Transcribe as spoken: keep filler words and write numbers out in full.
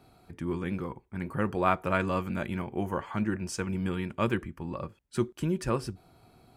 Duolingo, an incredible app that I love and that, you know, over one hundred seventy million other people love. So can you tell us